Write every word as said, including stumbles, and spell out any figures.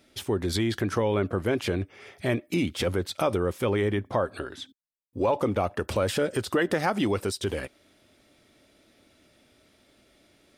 for Disease Control and Prevention, and each of its other affiliated partners. Welcome, Doctor Plesha. It's great to have you with us today.